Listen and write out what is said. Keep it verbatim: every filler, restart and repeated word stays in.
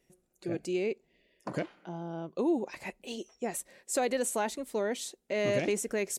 Do okay. a D eight. Okay. Um, oh, I got eight. Yes. So I did a slashing flourish. Uh, okay. Basically, I